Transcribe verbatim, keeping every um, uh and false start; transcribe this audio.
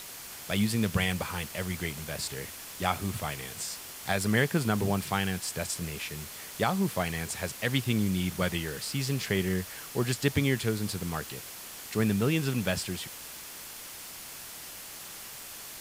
by using the brand behind every great investor, Yahoo Finance. As America's number one finance destination, Yahoo Finance has everything you need, whether you're a seasoned trader or just dipping your toes into the market. Join the millions of investors who